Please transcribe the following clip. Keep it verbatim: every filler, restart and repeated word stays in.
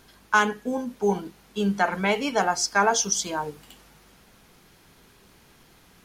En un punt intermedi de l'escala social.